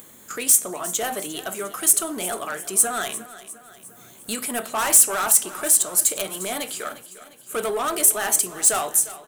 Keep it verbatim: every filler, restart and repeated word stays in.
Increase the longevity of your crystal nail art design. You can apply Swarovski crystals to any manicure. For the longest lasting results,